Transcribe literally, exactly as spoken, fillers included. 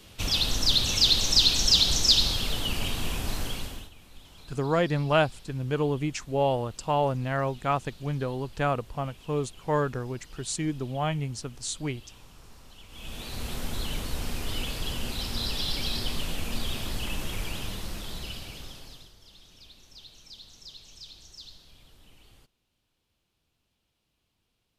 To the right and left, in the middle of each wall, a tall and narrow Gothic window looked out upon a closed corridor which pursued the windings of the suite.